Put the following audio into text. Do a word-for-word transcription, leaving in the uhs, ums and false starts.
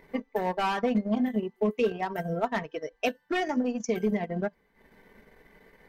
പോകാതെ ഇങ്ങനെ റീപോർട്ട് ചെയ്യാമെന്നതാണ് കാണിക്കുന്നത്. എപ്പോഴും നമ്മൾ ഈ ചെടി നടുമ്പോൾ